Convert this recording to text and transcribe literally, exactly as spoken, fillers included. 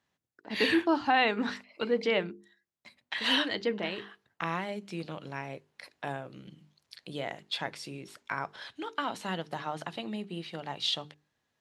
Are the people home for the gym? This isn't a gym date. I do not like um yeah, tracksuits out not outside of the house. I think maybe if you're like shopping.